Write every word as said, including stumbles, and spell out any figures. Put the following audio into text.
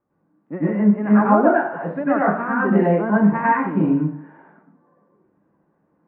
And, and, and I want to spend our time today unpacking